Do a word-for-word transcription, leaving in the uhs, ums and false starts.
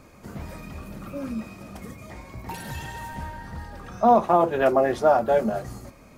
Oh, how did I manage that? I don't know.